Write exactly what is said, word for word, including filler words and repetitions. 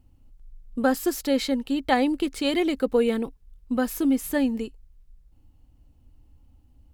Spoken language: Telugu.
బస్సు స్టేషన్కి టైంకి చేరలేకపోయాను, బస్సు మిస్ అయింది.